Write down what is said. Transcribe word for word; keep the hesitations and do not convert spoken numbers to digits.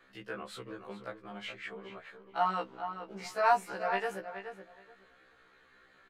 ten osobní kontakt na našich showroomech. A když se vás, Davide,